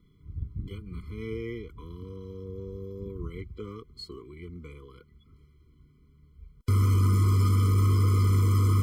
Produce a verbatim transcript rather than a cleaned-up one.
Getting the hay all raked up so that we can bale it.